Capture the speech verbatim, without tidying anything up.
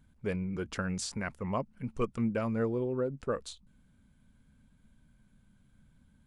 Then the terns snap them up and put them down their little red throats.